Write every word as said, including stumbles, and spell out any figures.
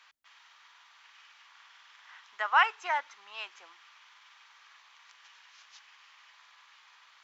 давайте отметим